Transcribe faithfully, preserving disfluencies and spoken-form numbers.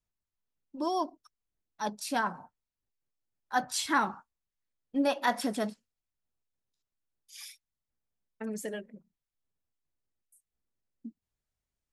Book. अच्छा। अच्छा। नहीं, अच्छा अच्छा। हमसे लड़के।